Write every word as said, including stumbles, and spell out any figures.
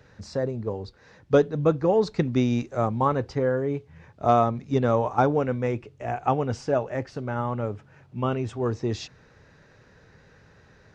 setting goals. But but goals can be uh, monetary. Um, you know, I want to make, I want to sell X amount of money's worth this.